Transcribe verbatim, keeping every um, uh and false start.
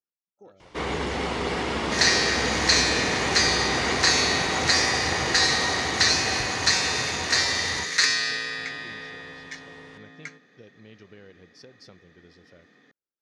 And I think that Majel Barrett had said something to this effect.